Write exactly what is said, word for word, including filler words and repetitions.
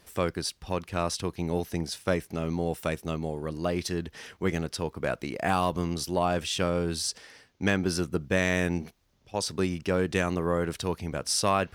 focused podcast talking all things Faith No More, Faith No More related. We're going to talk about the albums, live shows, members of the band, possibly go down the road of talking about side